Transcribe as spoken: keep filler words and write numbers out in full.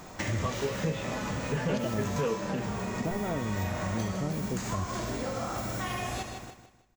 長いね、韓国か。